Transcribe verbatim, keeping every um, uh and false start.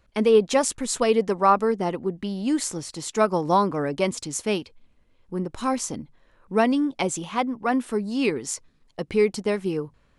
and they had just persuaded the robber that it would be useless to struggle longer against his fate, when the parson, running as he hadn't run for years, appeared to their view.